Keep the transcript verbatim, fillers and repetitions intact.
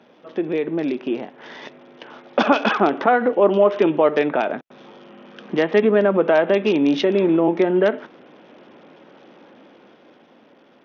Grade में लिखी है। थर्ड और मोस्ट इम्पॉर्टेंट कारण, जैसे कि मैंने बताया था कि इनिशियली इन लोगों के अंदर